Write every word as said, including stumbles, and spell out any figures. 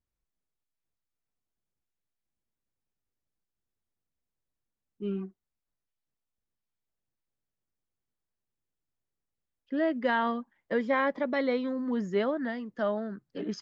Sim. Que legal. Eu já trabalhei em um museu, né? Então, eles